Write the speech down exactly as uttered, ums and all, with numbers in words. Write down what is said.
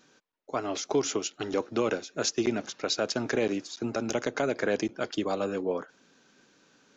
Quan els cursos, en lloc d'hores, estiguin expressats en crèdits, s'entendrà que cada crèdit equival a deu hores.